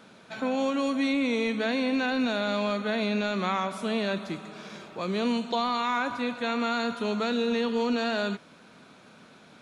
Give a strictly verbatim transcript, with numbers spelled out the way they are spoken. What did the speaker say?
يحول به بيننا وبين معصيتك ومن طاعتك ما تبلغنا